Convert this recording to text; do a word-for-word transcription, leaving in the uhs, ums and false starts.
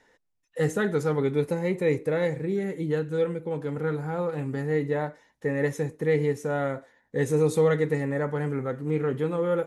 Exacto, o sea, porque tú estás ahí, te distraes, ríes y ya te duermes como que más relajado en vez de ya tener ese estrés y esa, esa zozobra que te genera, por ejemplo, el Black Mirror. Yo no veo la-